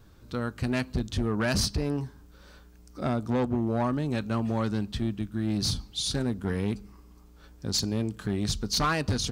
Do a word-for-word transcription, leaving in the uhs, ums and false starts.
are connected to arresting uh, global warming at no more than two degrees centigrade as an increase, but scientists are